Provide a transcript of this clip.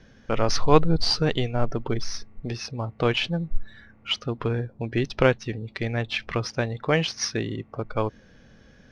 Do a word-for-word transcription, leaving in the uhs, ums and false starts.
расходуются, и надо быть весьма точным, чтобы убить противника, иначе просто они кончатся, и пока